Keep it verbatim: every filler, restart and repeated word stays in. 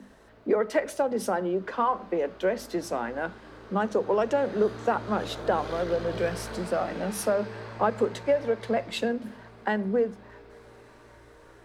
You're a textile designer, you can't be a dress designer. And I thought, well, I don't look that much dumber than a dress designer. So I put together a collection, and with